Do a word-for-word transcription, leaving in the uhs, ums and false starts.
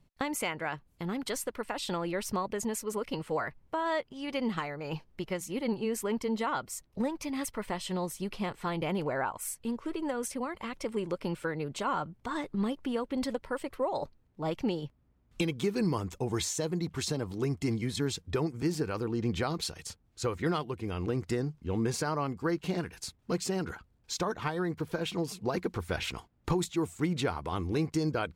I'm Sandra, and I'm just the professional your small business was looking for. But you didn't hire me because you didn't use LinkedIn Jobs. LinkedIn has professionals you can't find anywhere else, including those who aren't actively looking for a new job, but might be open to the perfect role, like me. In a given month, over seventy percent of LinkedIn users don't visit other leading job sites. So if you're not looking on LinkedIn, you'll miss out on great candidates like Sandra. Start hiring professionals like a professional. Post your free job on linkedin dot